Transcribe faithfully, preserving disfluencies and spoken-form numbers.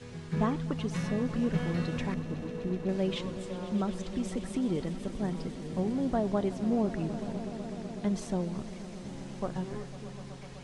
That which is so beautiful and attractive through relations must be succeeded and supplanted only by what is more beautiful, and so on, forever.